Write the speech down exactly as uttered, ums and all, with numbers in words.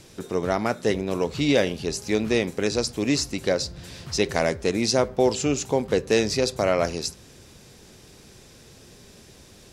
El programa Tecnología en Gestión de Empresas Turísticas se caracteriza por sus competencias para la gestión